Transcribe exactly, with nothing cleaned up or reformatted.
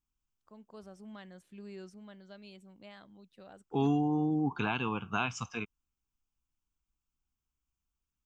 con cosas humanas, fluidos humanos, a mí eso me da mucho asco. Uh, claro, ¿verdad? Eso se...